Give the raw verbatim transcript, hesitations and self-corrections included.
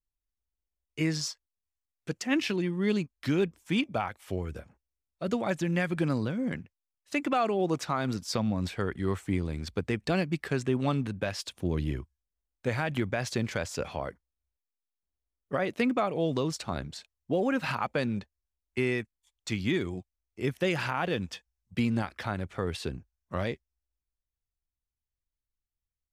is potentially really good feedback for them. Otherwise, they're never going to learn. Think about all the times that someone's hurt your feelings, but they've done it because they wanted the best for you. They had your best interests at heart, right? Think about all those times. What would have happened if, to you if they hadn't been that kind of person, right?